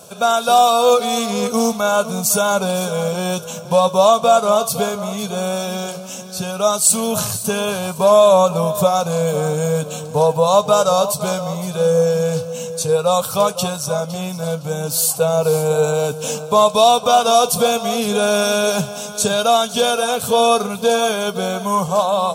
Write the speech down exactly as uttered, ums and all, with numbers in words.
بلایی اومد سرت بابا برات بمیره، چرا سوخته بال و فرت بابا برات بمیره، چرا خاک زمین بسترت بابا برات بمیره، چرا گره خورده به موها